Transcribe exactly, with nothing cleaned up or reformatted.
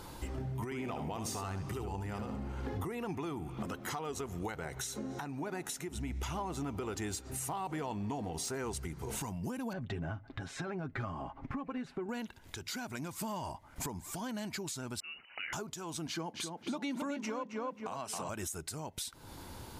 Green on one side, blue on the other. Green and blue are the colors of WebEx. And WebEx gives me powers and abilities far beyond normal salespeople. From where to have dinner, to selling a car, properties for rent, to traveling afar. From financial service, hotels and shops, shops looking for a job, job, job. Our side is the tops.